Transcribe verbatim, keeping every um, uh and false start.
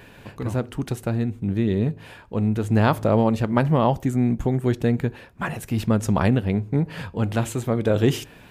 Genau. Deshalb tut das da hinten weh und das nervt aber und ich habe manchmal auch diesen Punkt, wo ich denke, Mann, jetzt gehe ich mal zum Einrenken und lass das mal wieder richten.